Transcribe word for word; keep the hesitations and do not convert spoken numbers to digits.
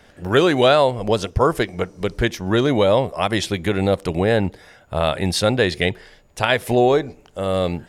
really well. It wasn't perfect, but but pitched really well. Obviously good enough to win uh, in Sunday's game. Ty Floyd, um,